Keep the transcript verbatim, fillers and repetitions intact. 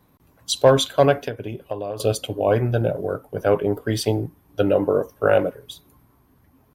Sparse connectivity allows us to widen the network without increasing the number of parameters.